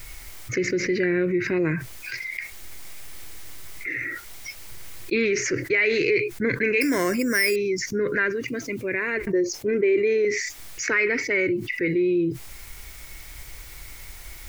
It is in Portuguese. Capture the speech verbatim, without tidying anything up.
Não sei se você já ouviu falar. Isso. E aí, ninguém morre, mas no, nas últimas temporadas, um deles sai da série. Tipo, ele...